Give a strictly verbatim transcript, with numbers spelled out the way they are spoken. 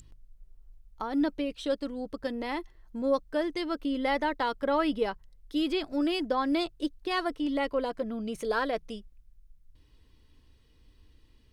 अनअपेक्षत रूप कन्नै मुवक्कल ते वकीलै दा टाकरा होई गेआ की जे उ'नें दौनें इक्कै वकीलै कोला कनूनी सलाह् लैती।